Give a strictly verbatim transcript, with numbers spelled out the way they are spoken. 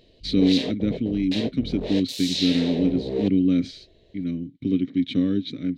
So I definitely, when it comes to those things that are a little, little less, you know, politically charged, I